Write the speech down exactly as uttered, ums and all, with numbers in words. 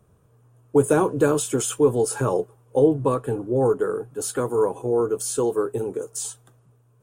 Without Dousterswivel's help, Oldbuck and Warder discover a hoard of silver ingots.